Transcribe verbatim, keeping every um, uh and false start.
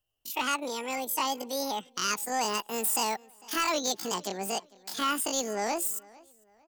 Thanks for having me. I'm really excited to be here. Absolutely. And so, how do we get connected? Was it Cassidy Lewis?